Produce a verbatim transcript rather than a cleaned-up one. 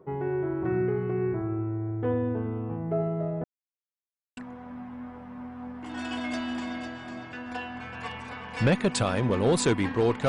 Mecca Time will also be broadcast